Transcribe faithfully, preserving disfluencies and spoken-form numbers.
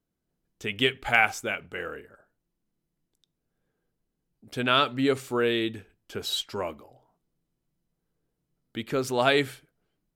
to get past that barrier. To not be afraid to struggle. Because life